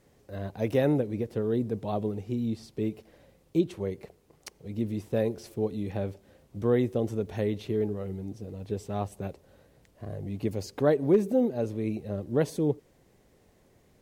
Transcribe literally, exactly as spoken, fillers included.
uh, again that we get to read the Bible and hear you speak each week. We give you thanks for what you have breathed onto the page here in Romans, and I just ask that um, you give us great wisdom as we uh, wrestle